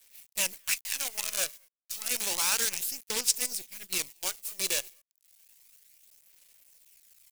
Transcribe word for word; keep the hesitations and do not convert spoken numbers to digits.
And I kind of want to climb the ladder, and I think those things are going to be important for me to